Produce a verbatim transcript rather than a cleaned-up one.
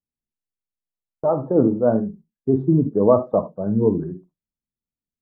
Tabii tabii ben kesinlikle WhatsApp'tan yollayıp